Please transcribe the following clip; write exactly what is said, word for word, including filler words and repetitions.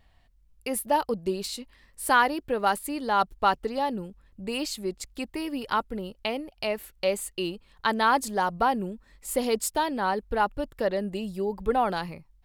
ਇਸਦਾ ਉਦੇਸ਼ ਸਾਰੇ ਪ੍ਰਵਾਸੀ ਲਾਭਪਾਤਰੀਆਂ ਨੂੰ ਦੇਸ਼ ਵਿੱਚ ਕਿਤੇ ਵੀ ਆਪਣੇ ਐੱਨ ਐੱਫ਼ ਐੱਸ ਏ ਅਨਾਜ ਲਾਭਾਂ ਨੂੰ ਸਹਿਜਤਾ ਨਾਲ ਪ੍ਰਾਪਤ ਕਰਨ ਦੇ ਯੋਗ ਬਣਾਉਣਾ ਹੈ।